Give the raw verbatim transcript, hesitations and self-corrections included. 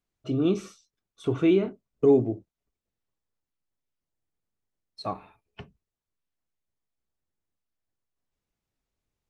تنيس صوفيا روبو. صح.